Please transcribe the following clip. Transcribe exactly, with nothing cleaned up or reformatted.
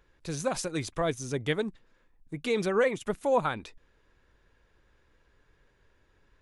'Tis thus that these prizes are given. The game's arranged beforehand.